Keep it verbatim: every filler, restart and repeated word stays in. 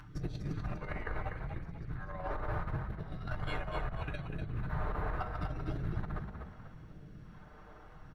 said she's a boy or you're a girl, uh, you know, whatever, whatever. Um,